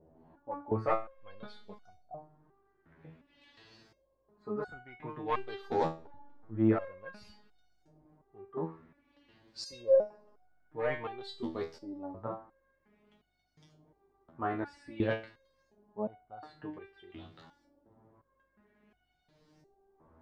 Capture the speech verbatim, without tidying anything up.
what goes up minus what comes down. Okay. So this will be equal to one by four V R M S into C at y minus two by three lambda minus C at y plus two by three lambda.